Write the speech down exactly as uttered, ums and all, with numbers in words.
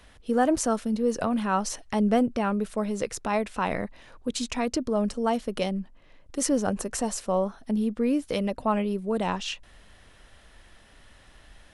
He let himself into his own house and bent down before his expired fire, which he tried to blow into life again. This was unsuccessful, and he breathed in a quantity of wood ash.